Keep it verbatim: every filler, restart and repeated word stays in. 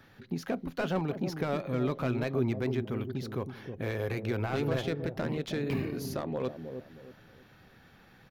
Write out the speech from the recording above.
Lotniska, powtarzam, lotniska lokalnego, nie będzie to lotnisko regionalne. No i właśnie pytanie, czy samolot